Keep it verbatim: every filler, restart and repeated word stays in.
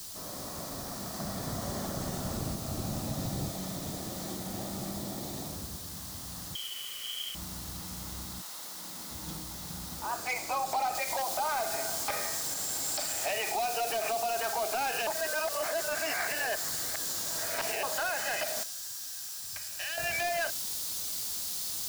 Atenção para a decontagem. L quatro, atenção para a decontagem. Decontagem. L seis.